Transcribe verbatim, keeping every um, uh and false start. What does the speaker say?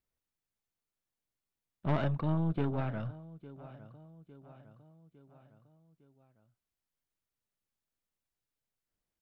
Ồ, em có chơi qua rồi. Chơi qua rồi. Chơi qua rồi. Chơi qua rồi.